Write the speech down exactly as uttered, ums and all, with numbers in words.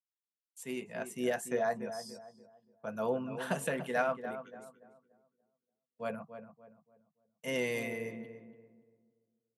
Sí, así hace años, cuando aún se alquilaban películas. Bueno, eh